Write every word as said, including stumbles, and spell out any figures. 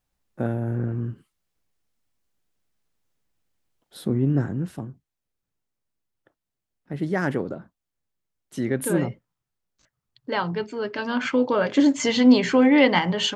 嗯，属于南方，还是亚洲的？几个字呢？对，两个字，刚刚说过了，就是其实你说越南的时